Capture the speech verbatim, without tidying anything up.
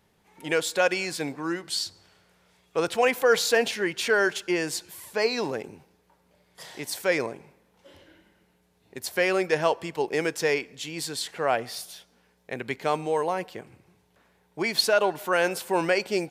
you know, studies and groups. But the twenty-first century church is failing. It's failing. It's failing to help people imitate Jesus Christ and to become more like him. We've settled, friends, for making